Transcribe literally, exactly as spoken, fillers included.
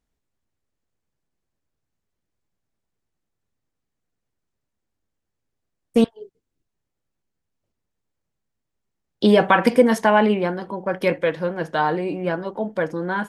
Sí. Y aparte que no estaba lidiando con cualquier persona, estaba lidiando con personas